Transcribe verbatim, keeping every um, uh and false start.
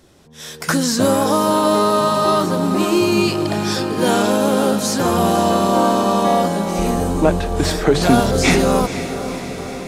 Cause all of me loves all of you. Let this person in.